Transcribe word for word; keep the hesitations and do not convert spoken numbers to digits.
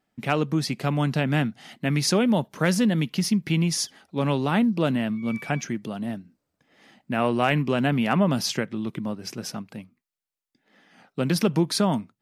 Calabusi come one time em. Na mi soy mo present na mi kissing pinis lon olain blanem lon country blanem. Na olain blanem mi ama mastret lukimo this le something. Lon dis la book song.